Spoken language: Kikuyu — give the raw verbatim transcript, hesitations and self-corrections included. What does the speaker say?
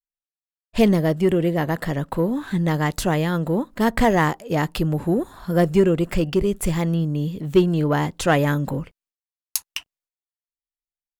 Hena gathiũrũrĩ ga gakarakũ na ga triangle. Ga kara ya kĩmuhu, gathiũrũrĩ kaingĩrĩte hanini thĩinĩ wa triangle.